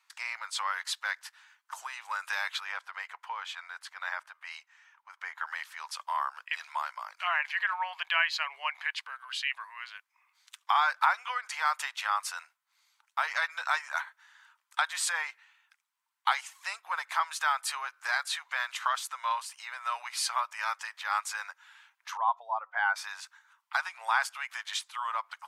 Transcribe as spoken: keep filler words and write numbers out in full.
game, and so I expect Cleveland to actually have to make a push, and it's going to have to be with Baker Mayfield's arm, in my mind. All right, if you're going to roll the dice on one Pittsburgh receiver, who is it? I, I'm going Deontay Johnson. I, I, I, I just say, I think when it comes down to it, that's who Ben trusts the most, even though we saw Deontay Johnson drop a lot of passes. I think last week they just threw it up to